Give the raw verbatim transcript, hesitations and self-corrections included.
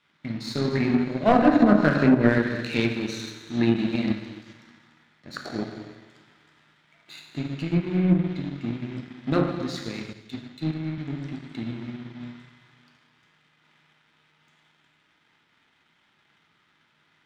And so beautiful. Oh, this must have been where the cave was leading in. That's cool. Nope, this way.